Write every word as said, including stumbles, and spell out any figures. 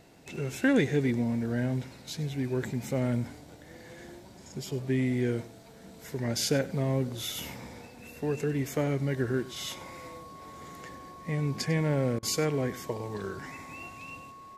A fairly heavy wand around. Seems to be working fine. This will be uh, for my Satnog's four thirty-five megahertz antenna satellite follower.